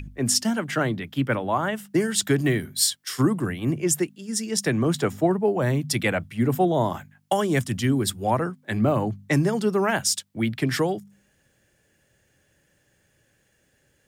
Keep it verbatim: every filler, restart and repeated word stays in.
Instead of trying to keep it alive, there's good news. TruGreen is the easiest and most affordable way to get a beautiful lawn. All you have to do is water and mow, and they'll do the rest. Weed control,